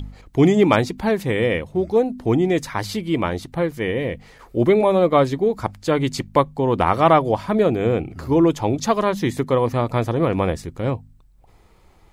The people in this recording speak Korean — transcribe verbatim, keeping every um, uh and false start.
본인이 만 열여덟 세에 혹은 본인의 자식이 만 열여덟 세에 오백만 원을 가지고 갑자기 집 밖으로 나가라고 하면은 그걸로 정착을 할 수 있을 거라고 생각하는 사람이 얼마나 있을까요?